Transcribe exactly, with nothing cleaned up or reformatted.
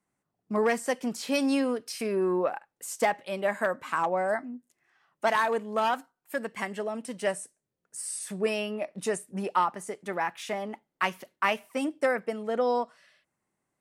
Marissa continue to step into her power, but I would love for the pendulum to just swing just the opposite direction. I th- I think there have been little